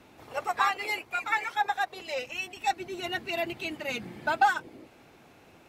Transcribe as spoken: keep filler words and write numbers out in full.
No, paano yan? Paano ka makabili? Eh, hindi ka binigyan ng pera ni Kindred. Baba!